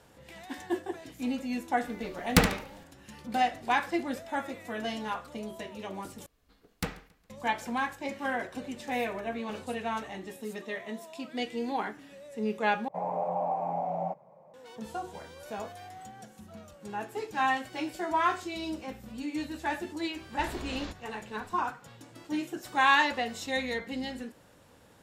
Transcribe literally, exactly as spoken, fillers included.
You need to use parchment paper. Anyway, but wax paper is perfect for laying out things that you don't want to. Grab some wax paper or a cookie tray or whatever you want to put it on and just leave it there and keep making more. So you grab more and so forth. So and that's it, guys. Thanks for watching. If you use this recipe, recipe and I cannot talk, please subscribe and share your opinions and